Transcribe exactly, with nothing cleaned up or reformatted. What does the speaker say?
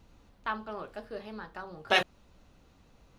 ตามกำหนดก็คือให้มาเก้าโมงครึ่ง